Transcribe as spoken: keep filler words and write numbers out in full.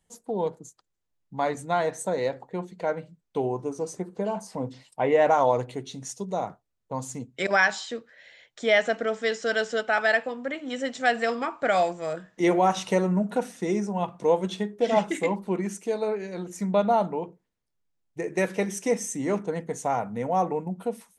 todas. Mas nessa época eu ficava em todas as recuperações. Aí era a hora que eu tinha que estudar. Então, assim... Eu acho que essa professora sua tava era com preguiça de fazer uma prova. Eu acho que ela nunca fez uma prova de recuperação, por isso que ela, ela se embananou. Deve que ela esqueceu também, pensar, ah, nenhum aluno nunca